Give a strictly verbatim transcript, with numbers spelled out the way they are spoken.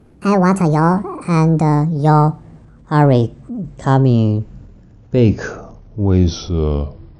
And what are you and uh, your hurry coming back with uh,